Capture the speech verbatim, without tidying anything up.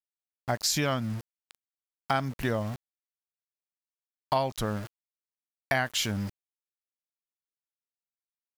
acción, amplio, alter, action.